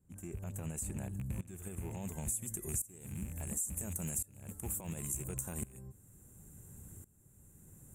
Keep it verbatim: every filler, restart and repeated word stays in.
internationale. Vous devrez vous rendre ensuite au C M U à la Cité internationale pour formaliser votre arrivée.